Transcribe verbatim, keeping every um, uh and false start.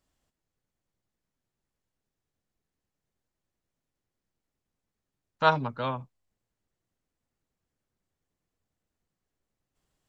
فاهمك اه.